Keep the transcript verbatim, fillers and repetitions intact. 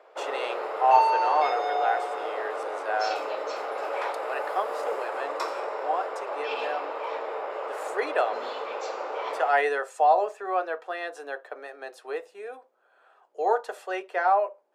Off and on over the last few years is that when it comes to women, you want to give them the freedom to either follow through on their plans and their commitments with you, or to flake out